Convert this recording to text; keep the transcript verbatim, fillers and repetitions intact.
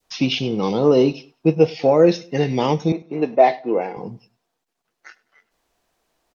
fishing on a lake with a forest and a mountain in the background.